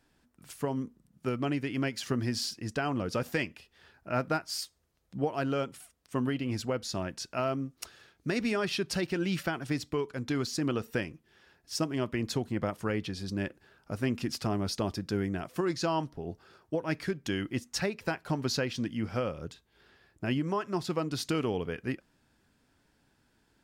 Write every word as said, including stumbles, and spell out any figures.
from the money that he makes from his, his downloads, I think. Uh, that's what I learned f- from reading his website. Um, maybe I should take a leaf out of his book and do a similar thing. It's something I've been talking about for ages, isn't it? I think it's time I started doing that. For example, what I could do is take that conversation that you heard. Now, you might not have understood all of it. The